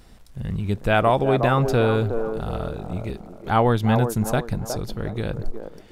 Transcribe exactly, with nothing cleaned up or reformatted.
And you get that all the way down to, uh, you get hours, minutes, and seconds, so it's very good.